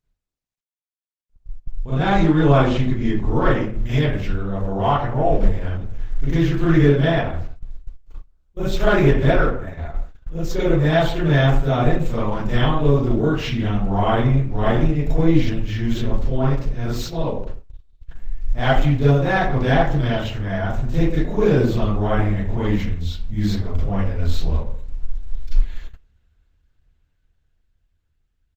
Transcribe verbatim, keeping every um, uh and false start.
Well, now you realize you could be a great manager of a rock and roll band because you're pretty good at math. Let's try to get better at math. Let's go to master math dot info and download the worksheet on writing, writing equations using a point and a slope. After you've done that, go back to MasterMath and take the quiz on writing equations using a point and a slope.